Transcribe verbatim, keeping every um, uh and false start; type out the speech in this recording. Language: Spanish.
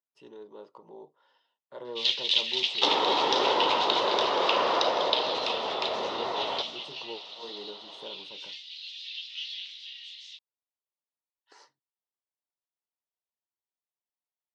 sino es más como arreos acá el cambuche. Cambuche como muy menos estamos acá.